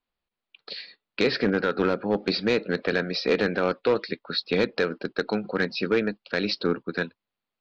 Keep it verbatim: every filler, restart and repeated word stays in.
Keskenduda tuleb hoopis meetmetele, mis edendavad tootlikkust ja ettevõtete konkurentsivõimet välisturgudel.